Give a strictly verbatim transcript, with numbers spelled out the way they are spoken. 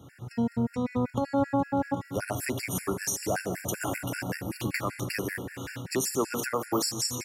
Yeah, I think you first got it. We can come together. Just to lift our voices